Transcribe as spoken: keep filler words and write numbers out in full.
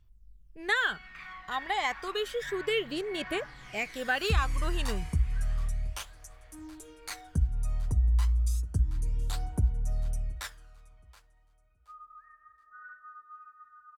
না, আমরা এত বেশি সুদের ঋণ নিতে একেবারেই আগ্রহী নই।